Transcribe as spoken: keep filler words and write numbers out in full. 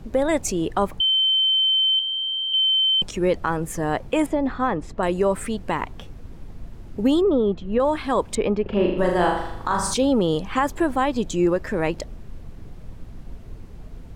ability of accurate answer is enhanced by your feedback. We need your help to indicate whether Ask Jamie has provided you a correct